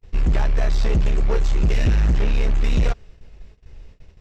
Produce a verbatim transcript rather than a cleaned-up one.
Got that shit, nigga, what you need? Me and D